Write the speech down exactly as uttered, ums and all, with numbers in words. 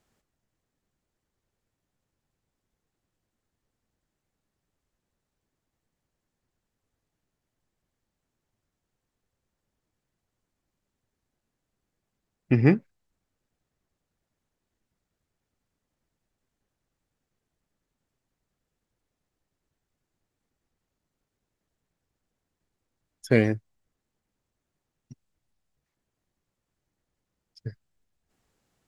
Ujú. Sí, sí.